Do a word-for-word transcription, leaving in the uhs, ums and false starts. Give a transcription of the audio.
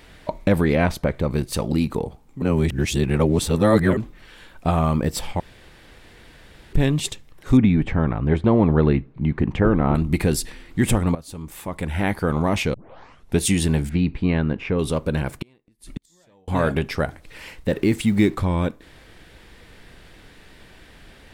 every aspect of it's illegal. No, we understood it. So they're arguing. Um, it's hard. Pinched. Who do you turn on? There's no one really you can turn on because you're talking about some fucking hacker in Russia that's using a V P N that shows up in Afghanistan. It's, it's so hard yeah. to track that if you get caught.